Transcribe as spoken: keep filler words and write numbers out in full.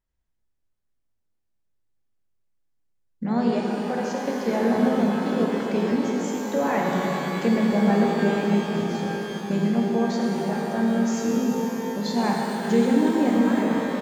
¿no? Y es por eso que estoy hablando contigo, porque yo necesito a alguien que me ponga los pies en el piso, que yo no puedo seguir gastando así. O sea, yo llamo a mi hermana